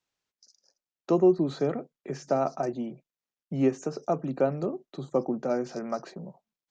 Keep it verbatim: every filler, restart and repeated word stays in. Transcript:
Todo tu ser está allí, y estás aplicando tus facultades al máximo.